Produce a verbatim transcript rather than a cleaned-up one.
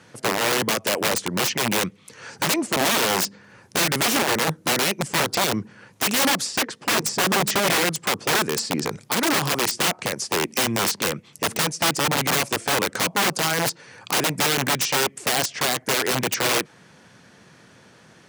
have to worry about that Western Michigan game. The thing for me is they're a division winner, they're an eight and four team. They gave up six point seven two yards per play this season. I don't know how they stop Kent State in this game. If Kent State's able to get off the field a couple of times, I think they're in good shape, fast track there in Detroit.